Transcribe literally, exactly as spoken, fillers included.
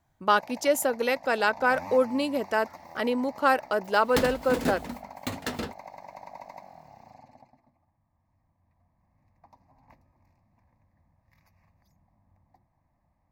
बाकीचे सगले कलाकार ओडणी घेतात आनी मुखार अदला बदल करतात.